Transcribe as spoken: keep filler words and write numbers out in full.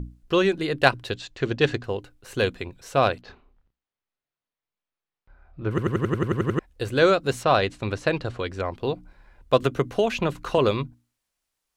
brilliantly adapted to the difficult sloping side. The roof is lower at the sides than the center, for example, but the proportion of column